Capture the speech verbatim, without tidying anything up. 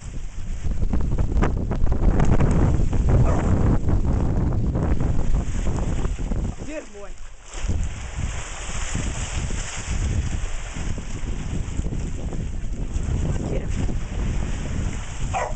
Дерьмо.